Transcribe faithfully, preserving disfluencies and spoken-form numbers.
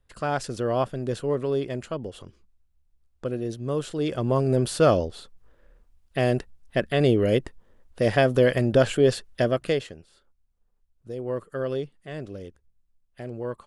Classes are often disorderly and troublesome, but it is mostly among themselves, and, at any rate, they have their industrious avocations. They work early and late, and work